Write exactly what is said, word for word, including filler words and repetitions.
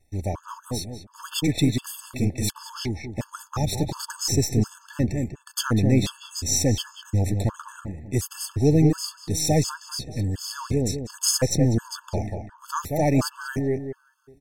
Strategic thinking is crucial. Obstacle system and determination is essential in overcoming. It's willingness, decisiveness, and resilience. That's my fighting spirit.